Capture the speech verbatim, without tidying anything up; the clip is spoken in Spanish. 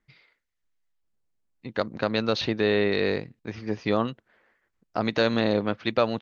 Y cam- cambiando así de, de civilización, a mí también me, me flipa